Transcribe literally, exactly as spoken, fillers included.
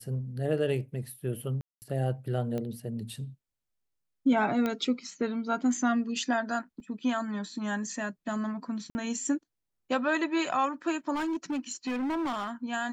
Sen nerelere gitmek istiyorsun? Seyahat planlayalım senin için. Ya evet çok isterim. Zaten sen bu işlerden çok iyi anlıyorsun yani seyahat planlama konusunda iyisin. Ya böyle bir Avrupa'ya falan gitmek istiyorum ama yani